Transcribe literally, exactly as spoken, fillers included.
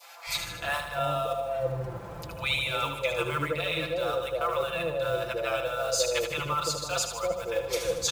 And uh, we, uh, we do them every day at uh, Lake Cumberland and uh, have had a significant amount of success for it with it. So